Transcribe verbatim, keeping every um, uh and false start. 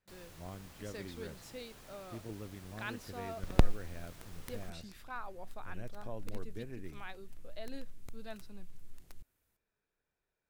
seksualitet og grænser og det at kunne sige fra over for andre. Det er vigtigt for mig ud på alle uddannelserne.